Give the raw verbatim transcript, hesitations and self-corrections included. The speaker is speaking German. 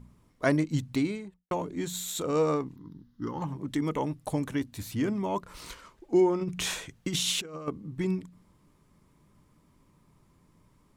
eine Idee da ist, äh, ja, die man dann konkretisieren mag. Und ich äh, bin